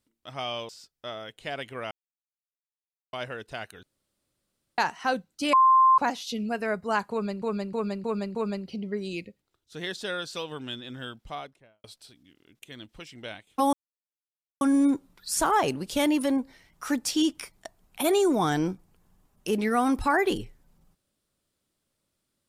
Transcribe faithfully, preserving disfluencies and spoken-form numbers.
how uh, categorized by her attackers. Yeah, how dare question whether a black woman, woman, woman, woman, woman can read. So here's Sarah Silverman in her podcast, kind of pushing back. Own side. We can't even critique anyone in your own party.